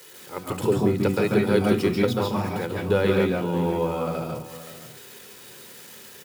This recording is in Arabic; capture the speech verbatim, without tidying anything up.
عم تدخل بتقليد الهيدروجين بس ما راح نحكي عنه دائما